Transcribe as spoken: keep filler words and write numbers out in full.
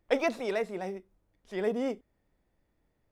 ไอ้เกสีอะไรสีอะไรสีอะไรดี